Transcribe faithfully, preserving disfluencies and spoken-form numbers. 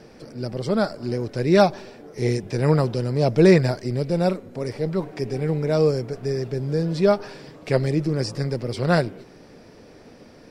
La persona le gustaría eh, tener una autonomía plena y no tener, por ejemplo, que tener un grado de, de dependencia que amerite un asistente personal.